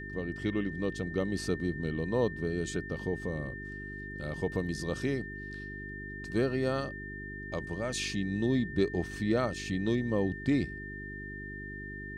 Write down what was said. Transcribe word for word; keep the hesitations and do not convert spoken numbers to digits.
כבר התחילו לבנות שם גם מסביב מלונות, ויש את החוף, ה... החוף המזרחי. טבריה עברה שינוי באופייה, שינוי מהותי.